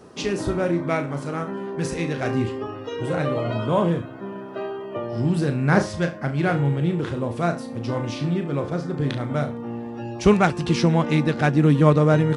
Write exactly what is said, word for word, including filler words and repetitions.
چه اسم ببرید؟ بله مثلا مثل عید قدیر، روز ایام الله، روز نصب امیرالمومنین به خلافت و جانشینی بلافاصله پیغمبر. چون وقتی که شما عید قدیر رو یادآوری